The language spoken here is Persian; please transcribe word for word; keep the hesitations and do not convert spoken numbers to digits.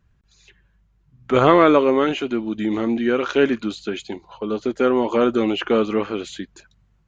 به هم علاقه‌مند شده بودیم، همدیگر را خیلی دوست داشتیم. خلاصه ترم آخر دانشگاه از راه رسید.